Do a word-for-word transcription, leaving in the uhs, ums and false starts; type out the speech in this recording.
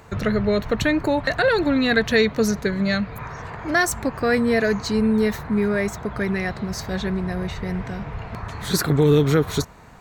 Trochę było odpoczynku, ale ogólnie raczej pozytywnie. Na spokojnie, rodzinnie, w miłej, spokojnej atmosferze minęły święta. Wszystko było dobrze.